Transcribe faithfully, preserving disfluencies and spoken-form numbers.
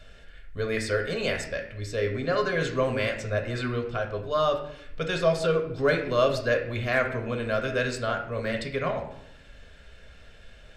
really assert any aspect. We say, we know there is romance, and that is a real type of love, but there's also great loves that we have for one another that is not romantic at all.